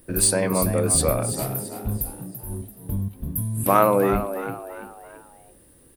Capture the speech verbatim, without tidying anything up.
The same on both sides. Finally,